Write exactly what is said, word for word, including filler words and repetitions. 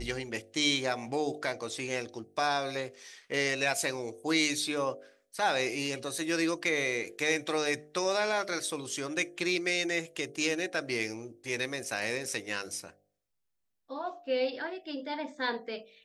Ellos investigan, buscan, consiguen el culpable, eh, le hacen un juicio, ¿sabe? Y entonces yo digo que, que dentro de toda la resolución de crímenes que tiene, también tiene mensaje de enseñanza. Ok, oye, qué interesante.